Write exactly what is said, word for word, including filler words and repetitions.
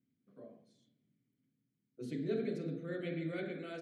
cross. The significance of the prayer may be recognized